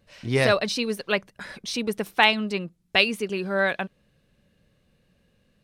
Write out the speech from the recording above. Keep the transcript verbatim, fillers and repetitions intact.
Yeah. So, and she was like, she was the founding, basically her and